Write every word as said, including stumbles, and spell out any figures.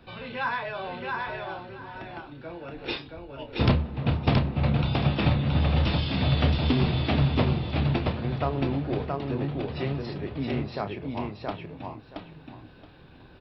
厉害哦，厉害哦！你刚玩那个，你刚玩那个。可是当如果当如果坚持的意念下去的话，意念下去的话。